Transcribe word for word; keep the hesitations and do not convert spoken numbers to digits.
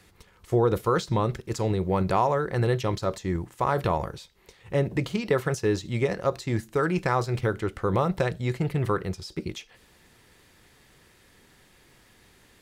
For the first month, it's only one dollar, and then it jumps up to five dollars. And the key difference is you get up to thirty thousand characters per month that you can convert into speech.